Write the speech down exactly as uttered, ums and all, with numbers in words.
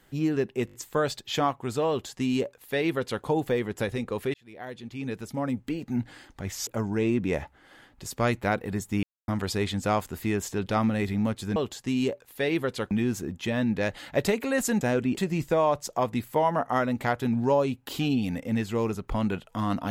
yielded its first shock result. The favourites, or co-favourites I think officially, Argentina this morning beaten by Arabia. Despite that, it is the conversations off the field still dominating much of the result. The favourites are news agenda. Uh, take a listen to the thoughts of the former Ireland captain Roy Keane in his role as a pundit on